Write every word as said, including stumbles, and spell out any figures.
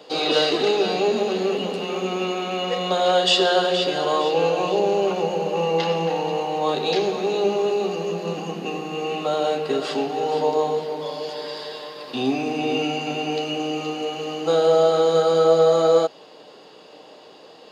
إما شاكرا وإما كفورا إنا